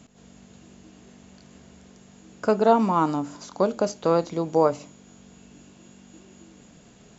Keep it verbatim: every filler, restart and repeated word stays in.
каграманов сколько стоит любовь